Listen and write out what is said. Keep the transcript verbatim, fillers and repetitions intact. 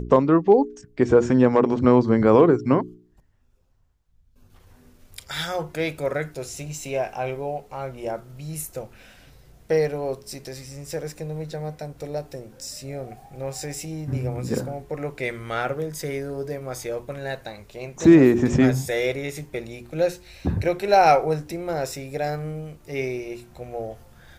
Thunderbolt, que se hacen llamar los nuevos Vengadores, ¿no? Ah, ok, correcto, sí, sí, a- algo había visto. Pero si te soy sincero es que no me llama tanto la atención. No sé si, Mm, digamos, es ya. como por lo que Marvel se ha ido demasiado con la tangente en las Sí, sí, sí. últimas series y películas. Creo que la última así gran, eh, como